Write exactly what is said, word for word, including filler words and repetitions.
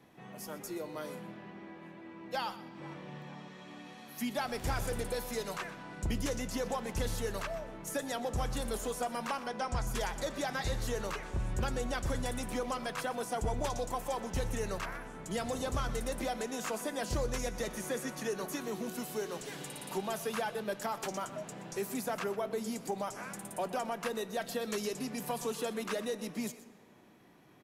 Asante your mind. Yeah. Fida me kase me befie no. Me die ni die bo me kehie no. Senya mo boje me so sa mama me damase a ebia na echie no. Na me nya kwanya ni bio ma me tra mo sa wo mo mo kwafo obudwetire no. Nia mo ye ma me ne bia me ni so senya show ne ye dirty sesi kire no. Ti me hu fifure no. Kuma se yade me ka koma. Efisa brewa be yi poma. Odo amade ne dia che me ye di bi for social media ne di beast.